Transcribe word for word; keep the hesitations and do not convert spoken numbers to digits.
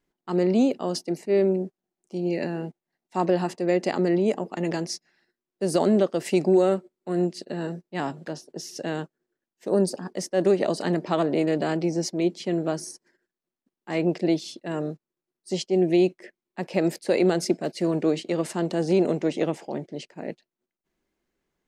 Amelie aus dem Film Die äh, fabelhafte Welt der Amelie, auch eine ganz besondere Figur. Und äh, ja, das ist äh, für uns ist da durchaus eine Parallele da. Dieses Mädchen, was eigentlich ähm, sich den Weg erkämpft zur Emanzipation durch ihre Fantasien und durch ihre Freundlichkeit.